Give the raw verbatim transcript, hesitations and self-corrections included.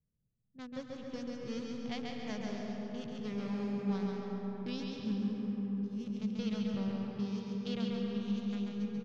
Number sequence is X seven eight zero one three two, and date of birth is eight of